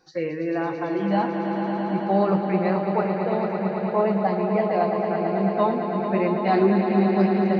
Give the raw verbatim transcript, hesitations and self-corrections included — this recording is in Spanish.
de la salida, tipo los primeros puestos, tipo ventanilla te va a costar un montón, diferente al último puesto.